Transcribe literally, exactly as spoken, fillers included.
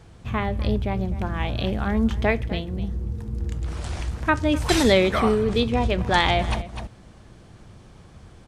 have a dragonfly, a orange dartwing. Probably similar to the dragonfly.